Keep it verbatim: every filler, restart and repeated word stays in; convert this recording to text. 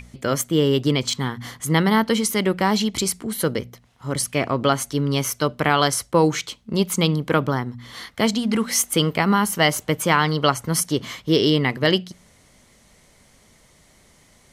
Bytost je jedinečná. Znamená to, že se dokáží přizpůsobit. Horské oblasti, město, prales, poušť, nic není problém. Každý druh scinka má své speciální vlastnosti, je i jinak veliký.